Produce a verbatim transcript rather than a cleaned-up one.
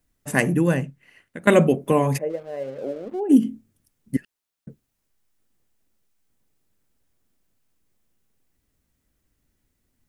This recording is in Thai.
ใส่ด้วยแล้วก็ระบบกรองใช้ยังไงโอ้ย